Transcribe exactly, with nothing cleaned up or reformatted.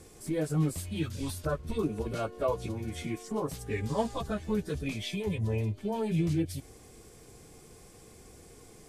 связано с их густотой водоотталкивающей шерсткой, но по какой-то причине мейн-куны любят